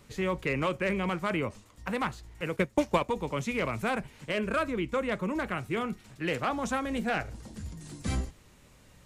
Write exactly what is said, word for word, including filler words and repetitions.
Deseo que no tenga malfario. Además, en lo que poco a poco consigue avanzar, en Radio Vitoria con una canción le vamos a amenizar.